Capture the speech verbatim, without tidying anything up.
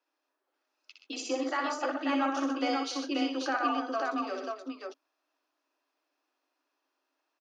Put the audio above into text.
I si entrava per fi en el sorteig i li tocava un dels millors dels millors.